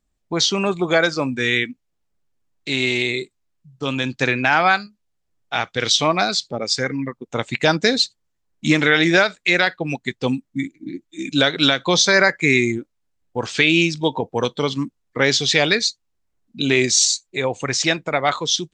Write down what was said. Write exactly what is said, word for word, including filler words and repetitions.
pues unos lugares donde, eh, donde entrenaban a personas para ser narcotraficantes y en realidad era como que tom- la, la cosa era que por Facebook o por otras redes sociales les eh, ofrecían trabajos